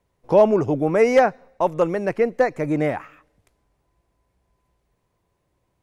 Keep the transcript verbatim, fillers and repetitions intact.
ارقامه الهجوميه افضل منك انت كجناح.